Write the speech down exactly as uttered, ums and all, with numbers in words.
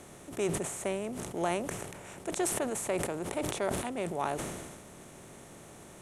be the same length, but just for the sake of the picture, I made Y